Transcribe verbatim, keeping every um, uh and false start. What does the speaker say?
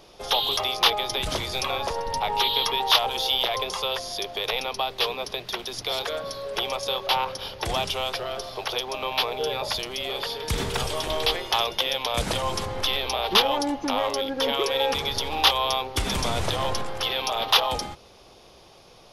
Fuck with these niggas, they treason us. I kick a bitch out if she acting sus. If it ain't about doing nothing to discuss. Me, myself, I, who I trust. Don't play with no money, I'm serious. I don't get my dough, get my dough. I don't really count many niggas, you know I'm getting my dough, getting my dough.